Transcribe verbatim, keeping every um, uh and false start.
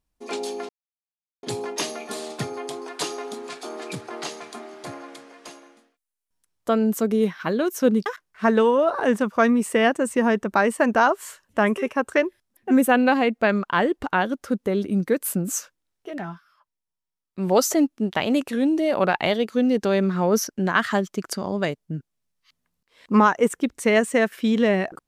Dann sage ich Hallo zu Nicole. Hallo, also freue mich sehr, dass ich heute dabei sein darf. Danke, Katrin. Wir sind da heute beim Alp Art Hotel in Götzens. Genau. Was sind denn deine Gründe oder eure Gründe, da im Haus nachhaltig zu arbeiten? Ma, es gibt sehr, sehr viele